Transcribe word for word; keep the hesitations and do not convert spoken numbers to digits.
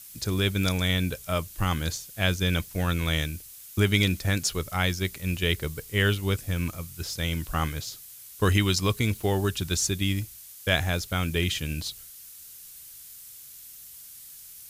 to live in the land of promise, as in a foreign land, living in tents with Isaac and Jacob, heirs with him of the same promise. For he was looking forward to the city that has foundations,